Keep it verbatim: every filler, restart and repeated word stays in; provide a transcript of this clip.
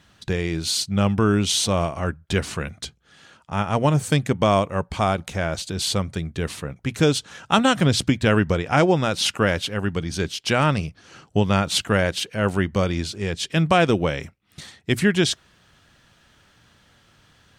days, numbers uh, are different. I, I want to think about our podcast as something different, because I'm not going to speak to everybody. I will not scratch everybody's itch. Johnny will not scratch everybody's itch. And by the way, if you're just